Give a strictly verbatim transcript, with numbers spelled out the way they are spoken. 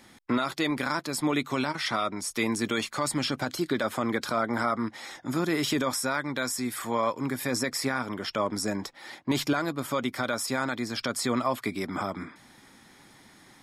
Nach dem Grad des Molekularschadens, den Sie durch kosmische Partikel davongetragen haben, würde ich jedoch sagen, dass Sie vor ungefähr sechs Jahren gestorben sind, nicht lange bevor die Cardassianer diese Station aufgegeben haben.